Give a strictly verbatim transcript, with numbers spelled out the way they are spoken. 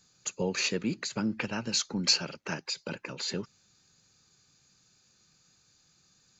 Els bolxevics van quedar desconcertats perquè els seus